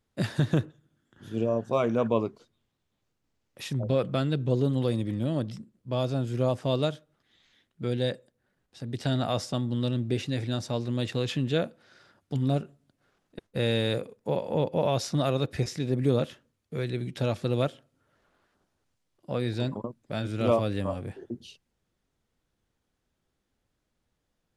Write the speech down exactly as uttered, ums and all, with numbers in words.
Zürafa ile balık. Şimdi ba- ben de balığın olayını bilmiyorum ama di- bazen zürafalar böyle, mesela bir tane aslan bunların beşine falan saldırmaya çalışınca bunlar eee, o, o, o aslanı arada pestil edebiliyorlar. Öyle bir tarafları var. O O yüzden zaman ben zürafa diyeceğim zürafa abi. dedik.